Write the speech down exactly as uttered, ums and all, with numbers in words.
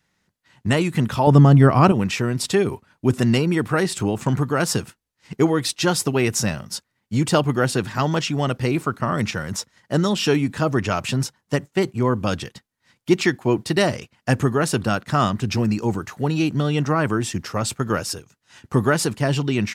Now you can call them on your auto insurance too with the Name Your Price tool from Progressive. It works just the way it sounds. You tell Progressive how much you want to pay for car insurance, and they'll show you coverage options that fit your budget. Get your quote today at Progressive dot com to join the over twenty-eight million drivers who trust Progressive. Progressive Casualty Insurance